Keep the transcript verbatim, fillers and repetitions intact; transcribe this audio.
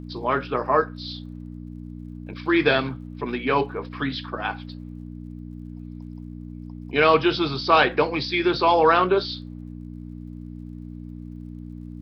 to enlarge their hearts and free them from the yoke of priestcraft. You know, just as a side, don't we see this all around us?